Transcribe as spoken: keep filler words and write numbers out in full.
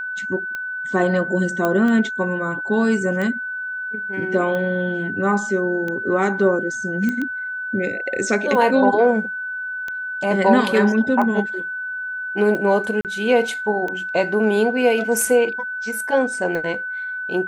tipo, vai em algum restaurante, come uma coisa, né? Então, Uhum. nossa, eu, eu adoro, assim. Só que é Não, é que o. bom, é É, bom não, que é o muito bom. sábado, no, no outro dia, tipo, é domingo e aí você descansa, né?